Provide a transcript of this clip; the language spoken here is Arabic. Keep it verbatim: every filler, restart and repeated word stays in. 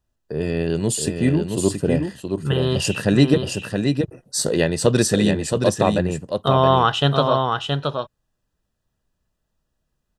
آه، نص آه، كيلو صدور نص كيلو فراخ. صدور فراخ، بس ماشي. تخليه جبن، بس تخليه جبن. ص- يعني صدر سليم، يعني مش صدر متقطع سليم مش بانيه. متقطع اه بانيه. عشان تتقطع. اه عشان تتقطع.